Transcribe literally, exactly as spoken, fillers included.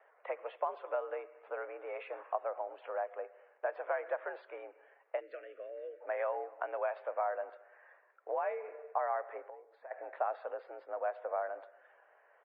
take responsibility for the remediation of their homes directly. Now, it's a very different scheme in Donegal, Mayo and the west of Ireland. Why are our people second-class citizens in the west of Ireland?